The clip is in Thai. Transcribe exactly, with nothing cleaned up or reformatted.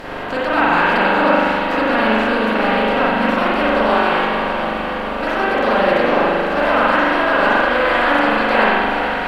ซึ่งก็แบบว่าแล้วก็คือประเด็นคือแฟนก็แบบไม่ค่อยเตรียมตัวไม่ค่อยเตรียมตัวเลยก็บอกก็เลยบอกว่าแบบว่าเออนะจะมีการ